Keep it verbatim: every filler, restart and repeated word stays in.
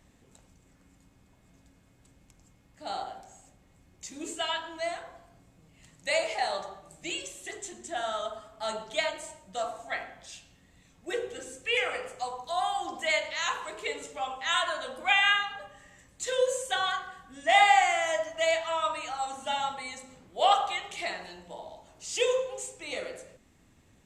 Cause Toussaint and them, they held the citadel against the French. With the spirits of old dead Africans from out of the ground, Toussaint led their army of zombies, walking cannonball, shooting spirits,